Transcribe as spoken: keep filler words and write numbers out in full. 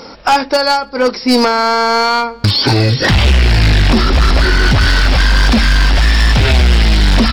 Hasta la próxima.